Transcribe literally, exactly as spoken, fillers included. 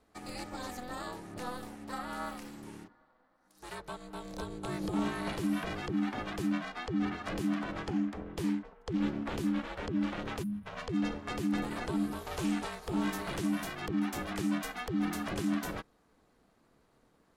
It was a long, long night. Bum, bum, bum, bum, bum.